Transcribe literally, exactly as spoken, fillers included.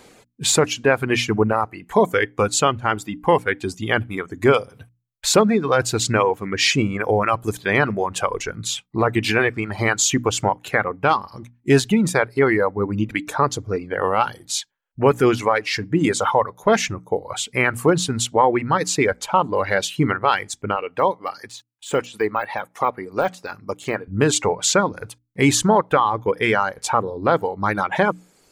Such a definition would not be perfect, but sometimes the perfect is the enemy of the good. Something that lets us know if a machine or an uplifted animal intelligence, like a genetically enhanced super smart cat or dog, is getting to that area where we need to be contemplating their rights. What those rights should be is a harder question, of course, and for instance, while we might say a toddler has human rights but not adult rights, such as they might have property left to them but can't administer or sell it, a smart dog or A I at toddler level might not have.